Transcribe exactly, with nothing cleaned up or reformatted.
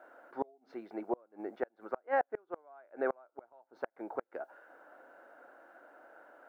Brawn season he won, and then Jensen was like, yeah, it feels all right, and they were like, we're half a second quicker.